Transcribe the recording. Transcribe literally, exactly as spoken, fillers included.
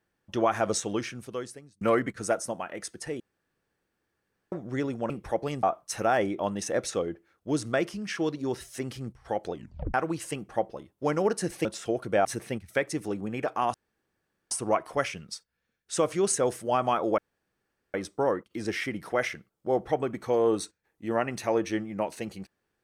Do I have a solution for those things? No, because that's not my expertise. What I really wanted properly today on this episode was making sure that you're thinking properly. How do we think properly? Well, in order to think, talk about, to think effectively, we need to ask the right questions. So if yourself, why am I always broke, is a shitty question. Well, probably because you're unintelligent, you're not thinking